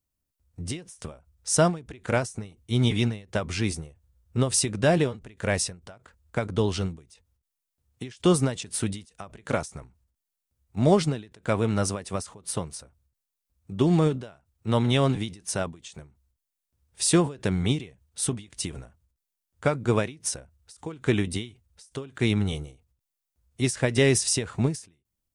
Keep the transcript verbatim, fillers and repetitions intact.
Детство – самый прекрасный и невинный этап жизни, но всегда ли он прекрасен так, как должен быть? И что значит судить о прекрасном? Можно ли таковым назвать восход солнца? Думаю, да, но мне он видится обычным. Все в этом мире субъективно. Как говорится, сколько людей, столько и мнений. Исходя из всех мыслей,